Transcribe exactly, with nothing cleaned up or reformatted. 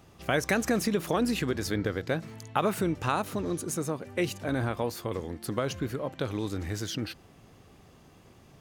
Ich weiß, ganz, ganz viele freuen sich über das Winterwetter, aber für ein paar von uns ist das auch echt eine Herausforderung, zum Beispiel für Obdachlose in hessischen Städten.